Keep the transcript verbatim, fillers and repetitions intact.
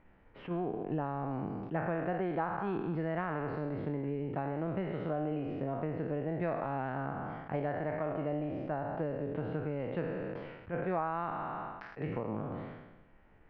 sulla la qualità dei dati in generale che sono disponibili in Italia. Non penso solo alle liste, ma penso per esempio a, ai dati raccolti dall'Istat, piuttosto che, cioè, proprio a riformulo.